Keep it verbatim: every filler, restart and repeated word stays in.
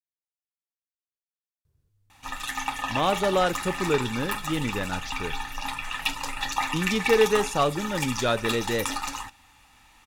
Mağazalar kapılarını yeniden açtı. İngiltere'de salgınla mücadelede